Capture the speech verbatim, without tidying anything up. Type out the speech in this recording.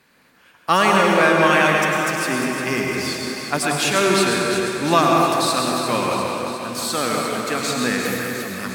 I know where my identity is, as a chosen, loved Son of God, and so I just live